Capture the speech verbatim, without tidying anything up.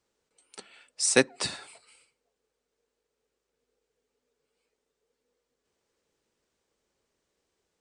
sept.